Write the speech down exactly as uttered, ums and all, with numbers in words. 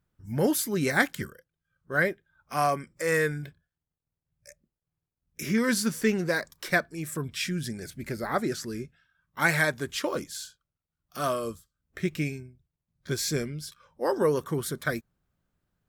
mostly accurate, right? Um, and here's the thing that kept me from choosing this, because obviously I had the choice of picking The Sims or Roller Coaster Tycoon.